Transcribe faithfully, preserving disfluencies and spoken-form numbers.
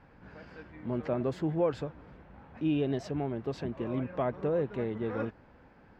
montando sus bolsos, y en ese momento sentí el impacto de que llegó el